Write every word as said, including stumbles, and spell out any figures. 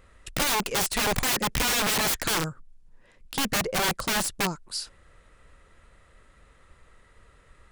Pink is too important part of this color. Keep it in a close box.